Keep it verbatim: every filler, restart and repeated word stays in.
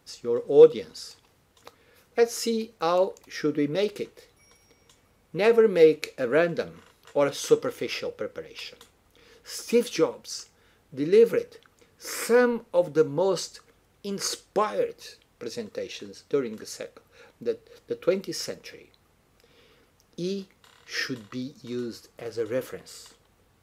It's your audience. Let's see how should we make it. Never make a random or a superficial preparation. Steve Jobs delivered some of the most inspired presentations during the, sec the, the twentieth century. He should be used as a reference.